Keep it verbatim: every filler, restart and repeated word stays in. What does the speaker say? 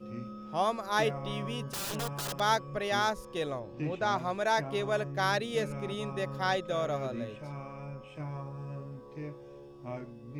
हम आइ टीवी देखबाक प्रयास केलहुँ मुदा हमरा केवल कारी स्क्रीन देखाइ दऽ रहल अछि।